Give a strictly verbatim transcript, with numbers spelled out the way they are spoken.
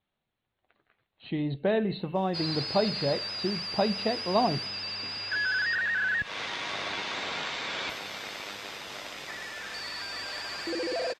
She is barely surviving the paycheck to paycheck life.